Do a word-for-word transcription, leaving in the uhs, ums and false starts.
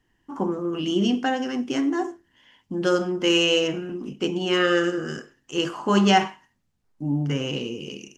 como un living para que me entiendas, donde mm, tenía eh, joyas de